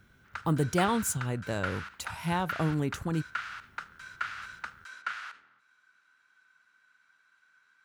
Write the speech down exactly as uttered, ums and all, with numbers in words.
On the downside, though, to have only twenty